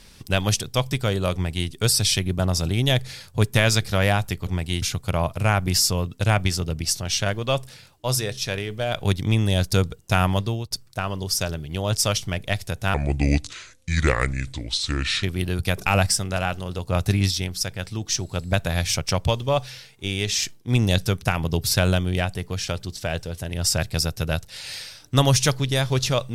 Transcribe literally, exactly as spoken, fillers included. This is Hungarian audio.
De most taktikailag meg így összességében az a lényeg, hogy te ezekre a játékok meg így sokra rábízod, rábízod a biztonságodat, azért cserébe, hogy minél több támadót, támadó szellemi nyolcast, meg ekte támadót, irányító szélsővédőket, Alexander Arnoldokat, Reece Jameseket, Luke Shaw-kat betehess a csapatba, és minél több támadóbb szellemű játékossal tud feltölteni a szerkezetedet. Na most csak ugye, hogyha